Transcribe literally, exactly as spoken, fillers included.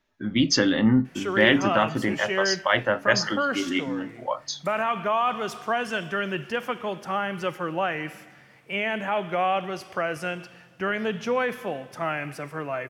Vitelin wählte dafür den etwas weiter westlich gelegenen Ort. About how God was present during the difficult times of her life and how God was present during the joyful times of her life.